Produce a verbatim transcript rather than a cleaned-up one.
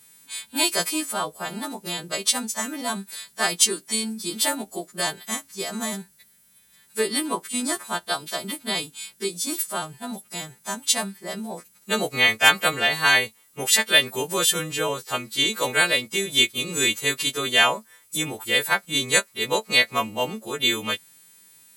Ngay cả khi vào khoảng năm một nghìn bảy trăm tám mươi lăm, tại Triều Tiên diễn ra một cuộc đàn áp dã man. Vị linh mục duy nhất hoạt động tại nước này bị giết vào năm một nghìn tám trăm lẻ một. Năm một nghìn tám trăm lẻ hai, một sắc lệnh của vua Sunjo thậm chí còn ra lệnh tiêu diệt những người theo Kitô giáo như một giải pháp duy nhất để bóp nghẹt mầm mống của điều mà